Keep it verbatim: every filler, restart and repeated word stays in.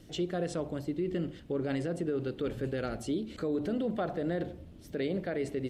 Cei care s-au constituit în organizații de dătători, federații, căutând un partener străin care este